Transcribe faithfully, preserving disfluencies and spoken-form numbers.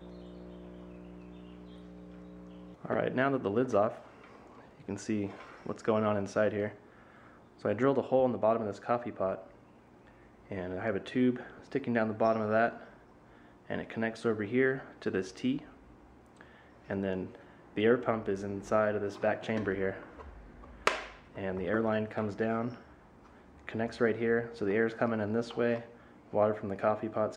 Alright, now that the lid's off, you can see what's going on inside here. So I drilled a hole in the bottom of this coffee pot, and I have a tube sticking down the bottom of that, and it connects over here to this T, and then the air pump is inside of this back chamber here, and the air line comes down, connects right here, so the air is coming in this way, water from the coffee pot's